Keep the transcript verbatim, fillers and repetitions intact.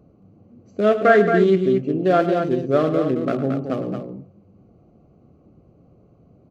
Stir-fried beef with ginger onions is well known in my hometown.